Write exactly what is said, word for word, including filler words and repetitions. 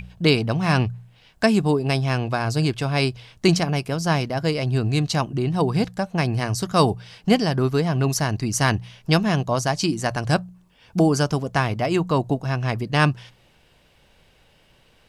để đóng hàng. Các hiệp hội ngành hàng và doanh nghiệp cho hay, tình trạng này kéo dài đã gây ảnh hưởng nghiêm trọng đến hầu hết các ngành hàng xuất khẩu, nhất là đối với hàng nông sản, thủy sản, nhóm hàng có giá trị gia tăng thấp. Bộ Giao thông Vận tải đã yêu cầu Cục Hàng hải Việt Nam